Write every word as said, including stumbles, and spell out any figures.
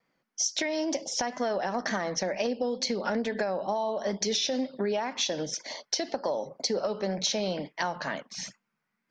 Stringed cycloalkynes are able to undergo all addition reactions typical to open-chain alkynes.